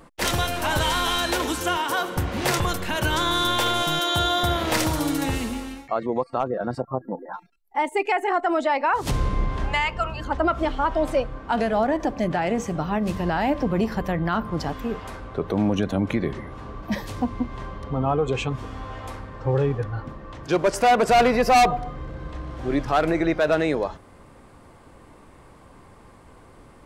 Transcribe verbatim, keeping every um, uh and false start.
आज वो वक्त आ गया ना, सब खत्म हो गया। ऐसे कैसे खत्म हो जाएगा? मैं करूंगी खत्म अपने हाथों से। अगर औरत अपने दायरे से बाहर निकल आए तो बड़ी खतरनाक हो जाती है। तो तुम मुझे धमकी दे रही हो? मना लो जश्न, थोड़ा ही देना। जो बचता है बचा लीजिए साहब, बुरी हारने के लिए पैदा नहीं हुआ।